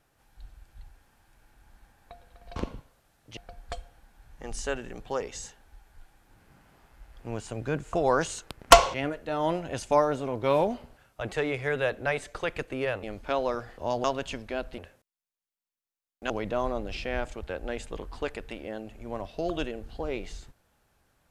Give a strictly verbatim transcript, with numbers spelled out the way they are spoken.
and set it in place. And with some good force, jam it down as far as it'll go until you hear that nice click at the end. The impeller, all that you've got the now way down on the shaft with that nice little click at the end, you want to hold it in place